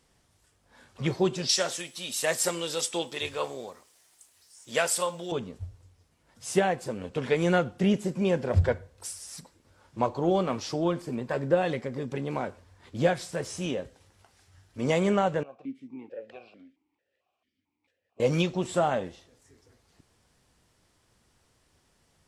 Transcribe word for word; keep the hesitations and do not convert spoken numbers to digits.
Не хочешь сейчас уйти? Сядь со мной за стол переговоров. Я свободен. Сядь со мной. Только не на тридцать метров, как с Макроном, Шольцем и так далее, как их принимают. Я ж сосед. Меня не надо на тридцать метров держать. Я не кусаюсь.